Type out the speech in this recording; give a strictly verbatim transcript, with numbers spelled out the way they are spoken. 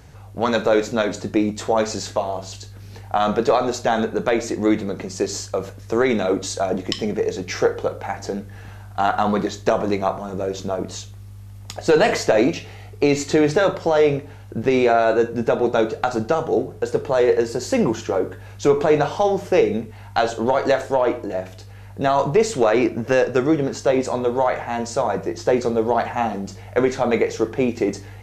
one of those notes to be twice as fast. Um, but to understand that the basic rudiment consists of three notes, uh, you could think of it as a triplet pattern, uh, and we're just doubling up one of those notes. So the next stage is to, instead of playing the, uh, the, the double note as a double, as to play it as a single stroke. So we're playing the whole thing as right, left, right, left. Now this way, the, the rudiment stays on the right hand side, it stays on the right hand every time it gets repeated